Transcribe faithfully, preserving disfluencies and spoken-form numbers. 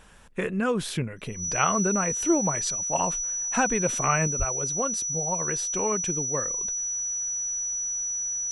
It no sooner came down than I threw myself off, happy to find that I was once more restored to the world.